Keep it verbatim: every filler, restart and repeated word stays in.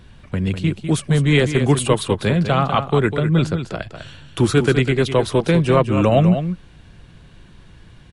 महीने की, उसमें भी ऐसे गुड स्टॉक्स होते हैं जहां आपको रिटर्न मिल सकता है। दूसरे तरीके के स्टॉक्स होते हैं जो आप लॉन्ग